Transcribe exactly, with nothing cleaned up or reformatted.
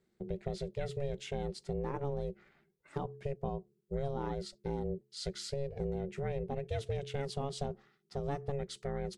because it gives me a chance to not only help people realize and succeed in their dream, but it gives me a chance also to let them experience